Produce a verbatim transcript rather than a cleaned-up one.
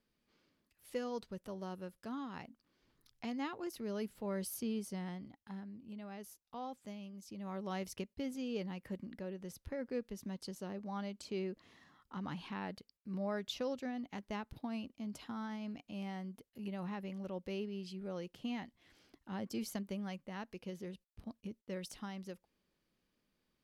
filled with the love of God. And that was really for a season. Um, you know, as all things, you know, our lives get busy, and I couldn't go to this prayer group as much as I wanted to. Um, I had more children at that point in time, and, you know, having little babies, you really can't uh, do something like that, because there's there's times of